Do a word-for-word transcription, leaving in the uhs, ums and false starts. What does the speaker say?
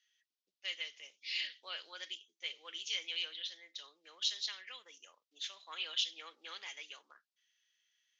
对对对，我我的理对我理解的牛油就是那种牛身上肉的油。你说黄油是牛牛奶的油吗？